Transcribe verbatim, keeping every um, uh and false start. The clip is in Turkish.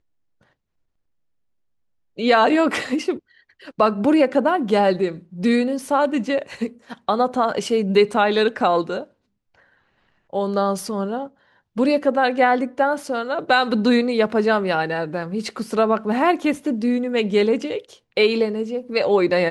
Ya yok şimdi bak buraya kadar geldim. Düğünün sadece ana ta- şey detayları kaldı. Ondan sonra buraya kadar geldikten sonra ben bu düğünü yapacağım yani Erdem. Hiç kusura bakma. Herkes de düğünüme gelecek, eğlenecek ve